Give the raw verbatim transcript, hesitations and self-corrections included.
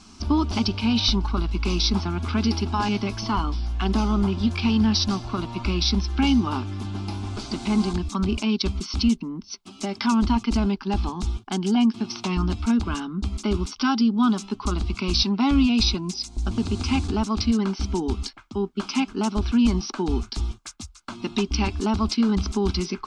Sports education qualifications are accredited by Edexcel, and are on the U K National Qualifications Framework. Depending upon the age of the students, their current academic level, and length of stay on the programme, they will study one of the qualification variations of the B Tech Level two in Sport, or B Tech Level three in Sport. The B Tech Level two in Sport is equivalent